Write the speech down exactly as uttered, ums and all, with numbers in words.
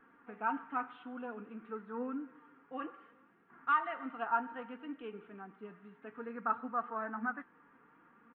für Ganztagsschule und Inklusion. Und alle unsere Anträge sind gegenfinanziert, wie es der Kollege Bachhuber vorher noch einmal